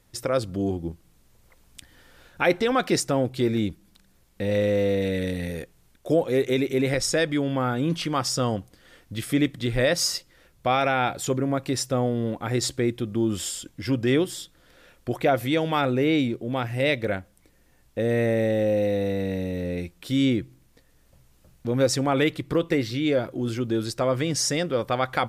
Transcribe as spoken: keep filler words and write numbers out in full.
Estrasburgo. Aí tem uma questão que ele, é, ele, ele recebe uma intimação de Philip de Hesse para, sobre uma questão a respeito dos judeus, porque havia uma lei, uma regra, é, que, vamos dizer assim, uma lei que protegia os judeus estava vencendo, ela estava acabando.